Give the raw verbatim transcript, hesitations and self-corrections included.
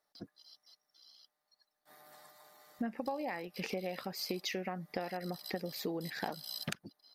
Mae pobl iau gallu ei achosi trwy wrando ar ormodedd o sŵn uchel.